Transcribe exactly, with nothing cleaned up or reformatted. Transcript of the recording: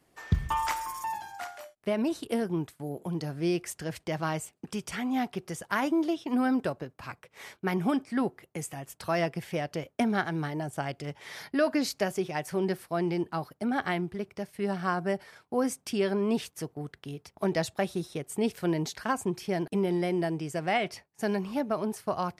Wer mich irgendwo unterwegs trifft, der weiß, die Tanja gibt es eigentlich nur im Doppelpack. Mein Hund Luke ist als treuer Gefährte immer an meiner Seite. Logisch, dass ich als Hundefreundin auch immer einen Blick dafür habe, wo es Tieren nicht so gut geht. Und da spreche ich jetzt nicht von den Straßentieren in den Ländern dieser Welt, sondern hier bei uns vor Ort